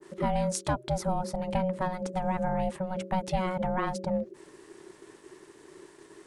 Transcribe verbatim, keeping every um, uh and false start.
Valiant stopped his horse and again fell into the reverie from which Bertier had aroused him.